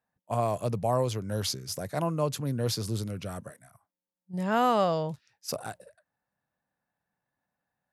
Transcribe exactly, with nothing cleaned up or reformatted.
uh, of the borrowers were nurses. Like, I don't know too many nurses losing their job right now. No. So I,